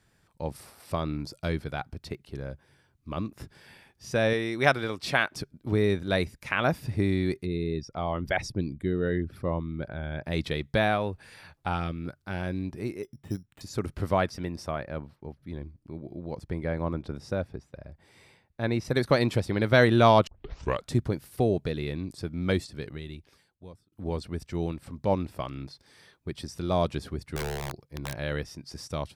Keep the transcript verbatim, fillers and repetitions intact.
of funds over that particular month. So we had a little chat with Laith Caliph, who is our investment guru from uh, A J Bell, um, and it, it, to, to sort of provide some insight of, of you know w- what's been going on under the surface there. And he said it was quite interesting. I mean, a very large, right. two point four billion, so most of it really was was withdrawn from bond funds, which is the largest withdrawal in that area since the start of